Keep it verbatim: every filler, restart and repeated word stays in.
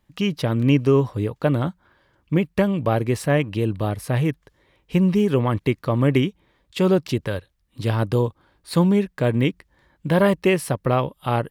ᱠᱤ ᱪᱟᱸᱫᱽᱱᱤ ᱫᱚ ᱦᱳᱭᱳᱜ ᱠᱟᱱᱟ ᱢᱤᱫᱴᱟᱝ ᱵᱟᱨᱜᱮᱥᱟᱭ ᱜᱮᱞ ᱵᱟᱨ ᱥᱟᱹᱦᱤᱛ ᱦᱤᱱᱫᱤ ᱨᱳᱢᱟᱱᱴᱤᱠ ᱠᱚᱢᱮᱰᱤ ᱪᱚᱞᱚᱛ ᱪᱤᱛᱟᱹᱨ ᱡᱟᱦᱟᱸ ᱫᱚ ᱥᱚᱢᱤᱨ ᱠᱟᱨᱱᱤᱠ ᱫᱟᱨᱟᱭ ᱛᱮ ᱥᱟᱯᱲᱟᱣ ᱟᱨ